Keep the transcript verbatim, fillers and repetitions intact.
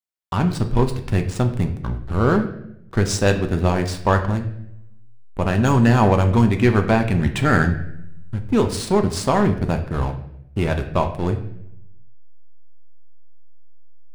I'm supposed to take something from her? Chris said with his eyes sparkling. But I know now what I'm going to give her back in return. I feel sort of sorry for that girl, he added thoughtfully.